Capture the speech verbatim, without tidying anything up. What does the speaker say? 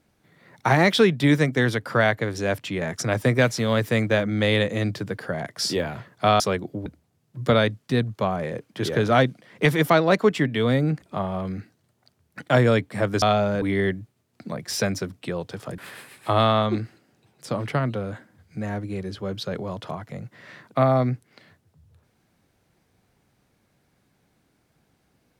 I actually do think there's a crack of his F G X, and I think that's the only thing that made it into the cracks. Yeah. Uh, it's like, but I did buy it just because yeah. I, if if I like what you're doing, um, I like have this uh, weird like sense of guilt if I, um, so I'm trying to navigate his website while talking. Um,